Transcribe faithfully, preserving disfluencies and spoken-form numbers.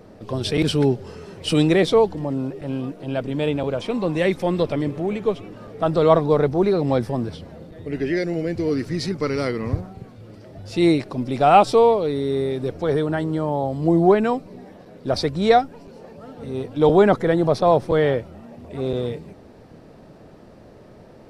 Conseguir su, su ingreso, como en, en, en la primera inauguración, donde hay fondos también públicos, tanto del Banco República como del Fondes. Bueno, que llega en un momento difícil para el agro, ¿no? Sí, complicadazo, eh, después de un año muy bueno, la sequía. Eh, lo bueno es que el año pasado fue... Eh,